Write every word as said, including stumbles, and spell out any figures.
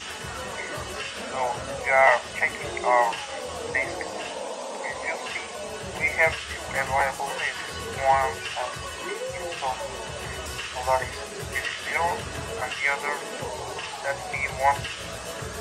So we are checking our disk. As you see, we have two available disks, one and two. So that is disk zero and the other that we want